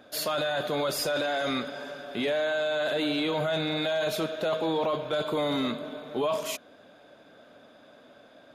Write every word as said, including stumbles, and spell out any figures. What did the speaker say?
الصلاة والسلام: يا أيها الناس اتقوا ربكم واخشوا